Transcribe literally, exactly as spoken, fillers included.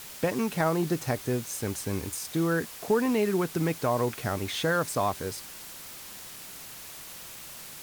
Benton County Detectives Simpson and Stewart coordinated with the McDonald County Sheriff's Office